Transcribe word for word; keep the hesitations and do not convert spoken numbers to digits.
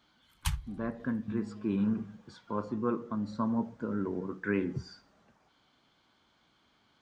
Backcountry skiing is possible on some of the lower trails.